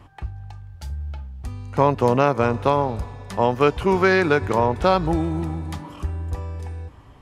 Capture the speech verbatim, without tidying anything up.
Quand on a vingt ans, on veut trouver le grand amour.